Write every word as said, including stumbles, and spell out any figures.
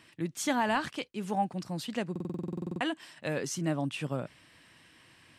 le tir à l'arc et vous rencontrez ensuite la population. Euh, c'est une aventure... Euh